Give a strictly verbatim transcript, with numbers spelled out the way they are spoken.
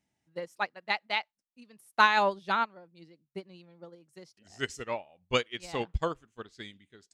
this, like that that that even style genre of music didn't even really exist yet. Exist at all. But it's yeah. so perfect for the scene because